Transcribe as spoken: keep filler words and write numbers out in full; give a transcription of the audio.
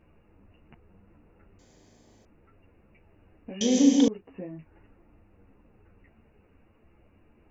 Жизнь Турции.